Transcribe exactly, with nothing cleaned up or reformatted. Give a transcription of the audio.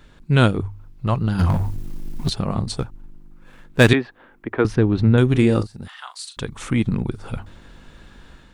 "No, not now," was her answer. That is, because there was nobody else in the house to take Frieden with her.